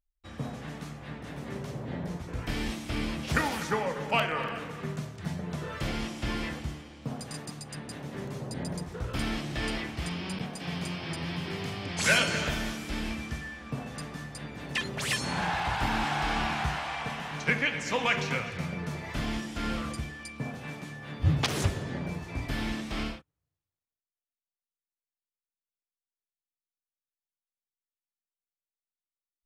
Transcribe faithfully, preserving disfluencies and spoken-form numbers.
Choose your fighter. Ticket selection.